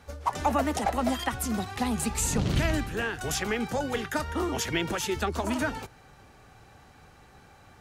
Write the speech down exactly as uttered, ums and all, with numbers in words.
On va mettre la première partie de notre plan exécution. Quel plan? On sait même pas où est le coq. On sait même pas s'il est encore vivant.